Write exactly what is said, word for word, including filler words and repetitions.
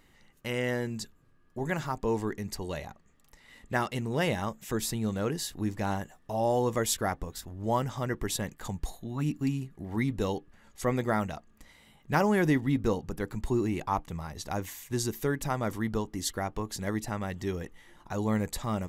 And we're going to hop over into layout. Now in layout, first thing you'll notice, we've got all of our scrapbooks one hundred percent completely rebuilt from the ground up. Not only are they rebuilt, but they're completely optimized. I've this is the third time I've rebuilt these scrapbooks, and every time I do it, I learn a ton